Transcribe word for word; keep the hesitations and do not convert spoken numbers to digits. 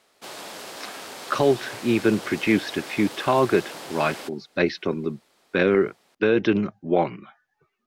Colt even produced a few target rifles based on the Berdan one.